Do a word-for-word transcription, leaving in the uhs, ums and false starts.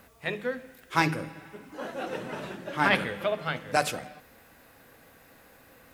Henker? Heinker. Heinker. Heinker. Philip Heinker. That's right.